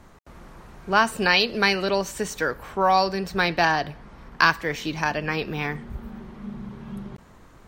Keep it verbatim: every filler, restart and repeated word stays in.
Last night, my little sister crawled into my bed after she'd had a nightmare.